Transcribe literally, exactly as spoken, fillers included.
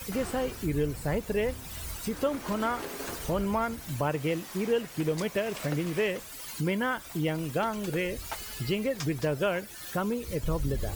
ᱜᱮᱥᱟᱭ ᱤᱨᱟᱹᱞ ᱥᱟᱹᱦᱤᱛ ᱨᱮ ᱪᱤᱛᱳᱢ ᱠᱷᱚᱱᱟᱜ ᱚᱱᱢᱟᱱ ᱵᱟᱨᱜᱮᱞ ᱤᱨᱟᱹᱞ ᱠᱤᱞᱳᱢᱤᱴᱟᱨ ᱥᱟᱹᱜᱤᱧ ᱨᱮ ᱢᱮᱱᱟᱜ ᱤᱭᱟᱝᱜᱟᱝ ᱨᱮ ᱡᱮᱜᱮᱫ ᱵᱤᱨᱫᱟᱹᱜᱟᱲ ᱠᱟᱹᱢᱤ ᱮᱛᱚᱦᱚᱵ ᱞᱮᱫᱟ ᱾